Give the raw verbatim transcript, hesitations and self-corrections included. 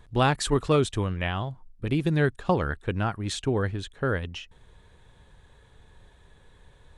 Blacks were close to him now, but even their color could not restore his courage.